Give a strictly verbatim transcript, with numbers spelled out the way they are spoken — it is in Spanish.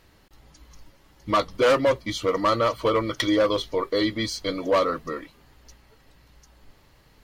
McDermott y su hermana fueron criados por Avis en Waterbury.